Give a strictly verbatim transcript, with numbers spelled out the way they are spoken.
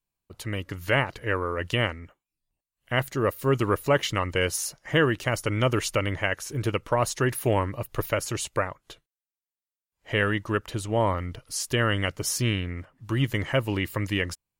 to make that error again. After a further reflection on this, Harry cast another stunning hex into the prostrate form of Professor Sprout. Harry gripped his wand, staring at the scene, breathing heavily from the